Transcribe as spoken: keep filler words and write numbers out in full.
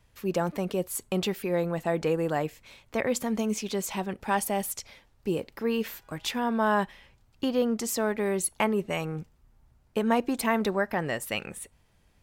if we don't think it's interfering with our daily life, there are some things you just haven't processed, be it grief or trauma, eating disorders, anything. It might be time to work on those things.